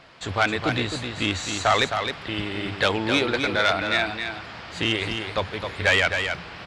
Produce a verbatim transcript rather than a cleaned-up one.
Subhan itu disalib, didahului oleh kendaraannya si Taufik Hidayat.